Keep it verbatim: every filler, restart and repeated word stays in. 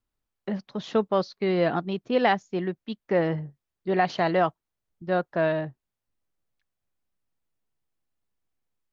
euh, trop chaud parce que euh, en été, là, c'est le pic euh, de la chaleur. Donc, euh,